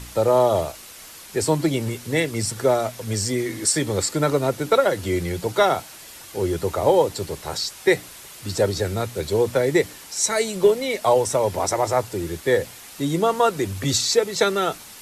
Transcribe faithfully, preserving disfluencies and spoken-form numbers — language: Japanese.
たら、でその時にね水が水水分が少なくなってたら牛乳とかお湯とかをちょっと足してビチャビチャになった状態で最後に青さをバサバサっと入れて、で今までビッシャビシャな